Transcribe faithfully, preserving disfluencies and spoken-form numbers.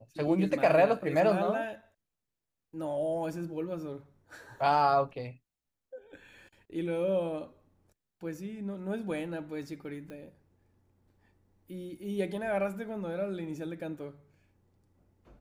Según Sí, yo es te carrera los mala. Es primeros, ¿no? mala. No, ese es Bulbasaur. Ah, ok. Y luego, pues sí, no, no es buena, pues, Chikorita. ¿Y, y a quién agarraste cuando era el inicial de canto?